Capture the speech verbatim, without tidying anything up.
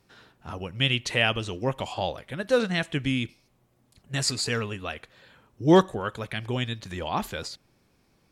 uh, what many tab as a workaholic. And it doesn't have to be necessarily like work work, like I'm going into the office.